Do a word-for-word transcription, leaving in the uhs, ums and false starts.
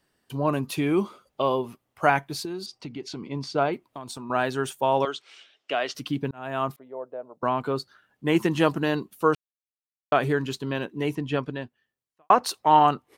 one and two of practices to get some insight on some risers, fallers, guys to keep an eye on for your Denver Broncos. Nathan jumping in first out here in just a minute. Nathan jumping in. Thoughts on